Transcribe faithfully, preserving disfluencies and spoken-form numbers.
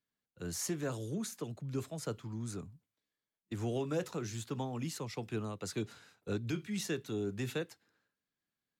euh, Sévère Rouste en Coupe de France à Toulouse et vous remettre justement en lice en championnat. Parce que euh, depuis cette euh, défaite,